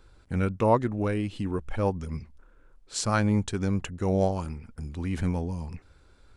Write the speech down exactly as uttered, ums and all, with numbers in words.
In a dogged way he repelled them, signing to them to go on and leave him alone.